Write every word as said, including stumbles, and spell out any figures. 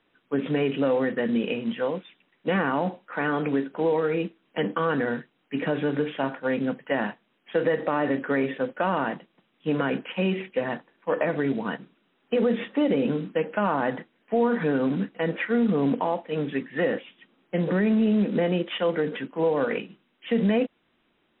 was made lower than the angels, now crowned with glory and honor because of the suffering of death, so that by the grace of God he might taste death for everyone. It was fitting that God, for whom and through whom all things exist, in bringing many children to glory, should make